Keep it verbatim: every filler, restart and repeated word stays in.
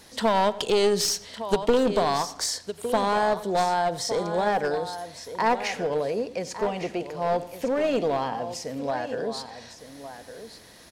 talk is the blue box, Five Lives in Letters. Actually, it's going to be called Three Lives in Letters.